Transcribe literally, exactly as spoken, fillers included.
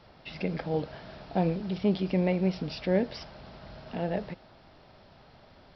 She's getting cold. Um, do you think you can make me some strips out of that paper?